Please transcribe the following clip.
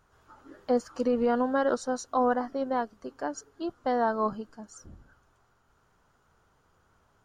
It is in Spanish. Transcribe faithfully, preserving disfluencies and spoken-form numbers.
Escribió numerosas obras didácticas y pedagógicas.